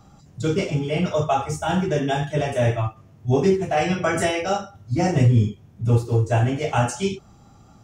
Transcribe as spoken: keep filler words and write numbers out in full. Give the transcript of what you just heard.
जो कि इंग्लैंड और पाकिस्तान के दरमियान खेला जाएगा, वो भी खटाई में पड़ जाएगा या नहीं? दोस्तों जानेंगे आज की